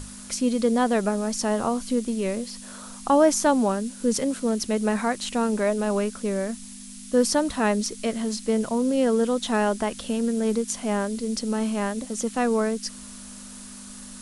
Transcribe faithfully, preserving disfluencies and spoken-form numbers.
succeeded another by my side all through the years, always someone whose influence made my heart stronger and my way clearer, though sometimes it has been only a little child that came and laid its hand into my hand as if I were its